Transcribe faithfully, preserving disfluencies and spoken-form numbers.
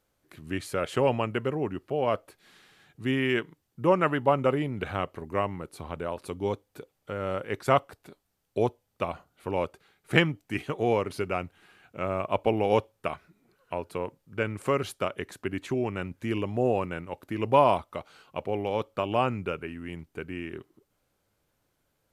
Vissa Schumann, det beror ju på att vi, då när vi bandar in det här programmet så har det alltså gått eh, exakt åtta, förlåt, femtio år sedan eh, Apollo åtta, alltså den första expeditionen till månen och tillbaka. Apollo åtta landade ju inte, de